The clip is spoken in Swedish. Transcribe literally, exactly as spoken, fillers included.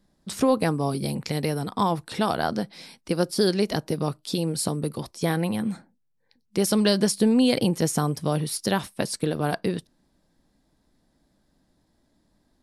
Frågan var egentligen redan avklarad. Det var tydligt att det var Kim som begått gärningen. Det som blev desto mer intressant var hur straffet skulle vara ut.